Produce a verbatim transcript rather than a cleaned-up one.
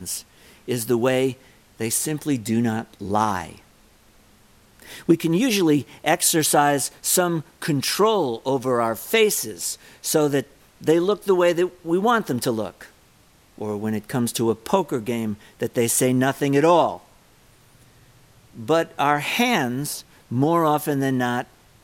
is the way they simply do not lie. We can usually exercise some control over our faces so that they look the way that we want them to look. Or when it comes to a poker game, that they say nothing at all. But our hands, more often than not,